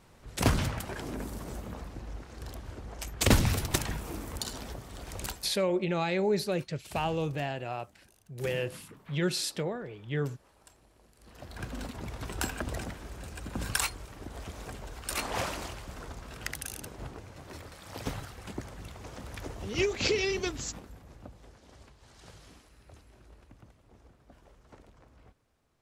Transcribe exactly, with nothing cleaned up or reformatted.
So, you know, I always like to follow that up with your story, your You can't even